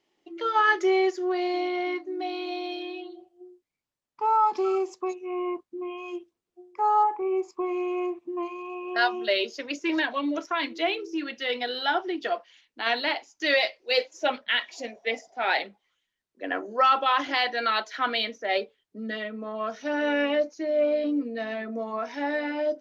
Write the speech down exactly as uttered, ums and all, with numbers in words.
God is with me. God is with me. God is with me. Lovely. Should we sing that one more time? James, you were doing a lovely job. Now let's do it with some actions this time. We're going to rub our head and our tummy and say, no more hurting, no more hurting.